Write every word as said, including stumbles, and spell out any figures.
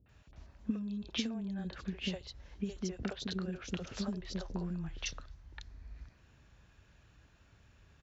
Мне ничего не надо включать. Я тебе просто говорю, что Руслан бестолковый мальчик.